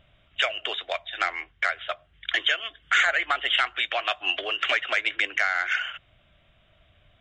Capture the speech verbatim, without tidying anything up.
ចុងទសវត្សរ៍ឆ្នាំเก้าสิบអញ្ចឹងហេតុអីបានតែឆ្នាំពីរពាន់ដប់ប្រាំបួនថ្មីថ្មីនេះមានការ